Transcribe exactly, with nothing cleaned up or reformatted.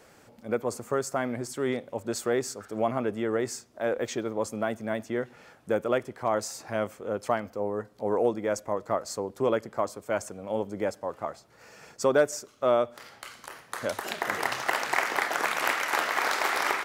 And that was the first time in history of this race, of the hundred year race, uh, actually that was the ninety-ninth year, that electric cars have uh, triumphed over, over all the gas-powered cars. So two electric cars were faster than all of the gas-powered cars. So that's, uh, yeah.